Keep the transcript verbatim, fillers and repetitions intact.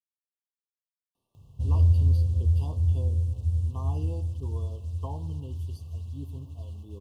Likens the character Maya to a dominatrix and even a neo